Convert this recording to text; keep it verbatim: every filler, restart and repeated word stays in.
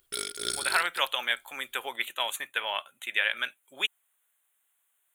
Och det här har vi pratat om, jag kommer inte ihåg vilket avsnitt det var tidigare, men